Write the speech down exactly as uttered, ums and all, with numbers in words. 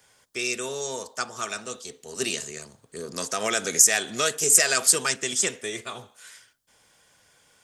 pero estamos hablando que podrías, digamos. No estamos hablando que sea, no es que sea la opción más inteligente, digamos.